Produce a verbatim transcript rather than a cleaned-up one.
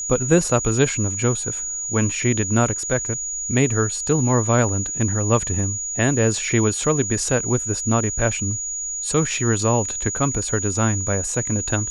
But this opposition of Joseph, when she did not expect it, made her still more violent in her love to him, and as she was sorely beset with this naughty passion, so she resolved to compass her design by a second attempt.